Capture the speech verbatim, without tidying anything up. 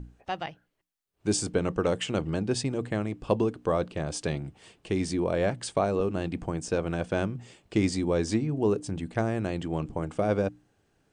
Bye-bye. This has been a production of Mendocino County Public Broadcasting, K Z Y X, Philo ninety point seven F M, K Z Y Z, Willits and Ukiah ninety-one point five F M.